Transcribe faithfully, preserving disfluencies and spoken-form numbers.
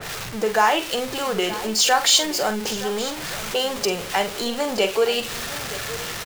The guide included instructions on cleaning, painting, and even decorating